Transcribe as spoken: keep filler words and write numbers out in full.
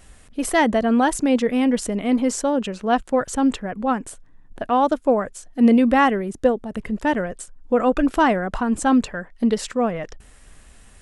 He said that unless Major Anderson and his soldiers left Fort Sumter at once, that all the forts and the new batteries built by the Confederates would open fire upon Sumter and destroy it.